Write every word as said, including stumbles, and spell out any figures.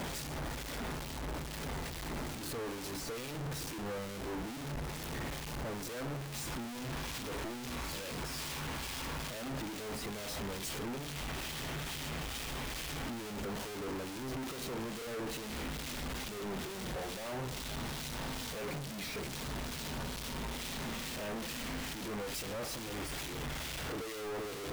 So there's a saying, spin round the wheel, andiamo, spin the whole ranks. And видим все наши майстры. Even controller like this because of the gravity. Then we can fall down like a T-shape. And we do not see nothing in this view. Today I already